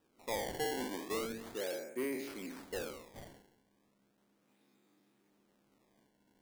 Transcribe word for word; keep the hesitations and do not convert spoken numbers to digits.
Convivência digital.